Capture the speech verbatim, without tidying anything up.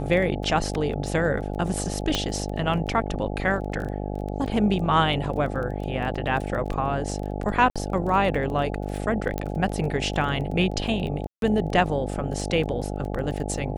very justly observe, of a suspicious and untractable character. Let him be mine, however, he added after a pause. Perhaps a rider like Frederick of Metzingerstein may tame even the devil from the stables of Berlifitzing.